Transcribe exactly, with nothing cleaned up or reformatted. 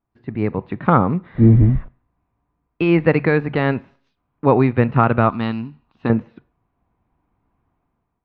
to be able to come, mm-hmm. is that it goes against what we've been taught about men since